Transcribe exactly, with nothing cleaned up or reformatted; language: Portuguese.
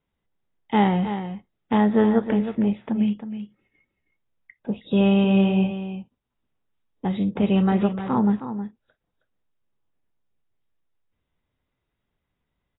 É, é, às vezes eu penso nisso também, também. Porque a gente teria mais opção, né?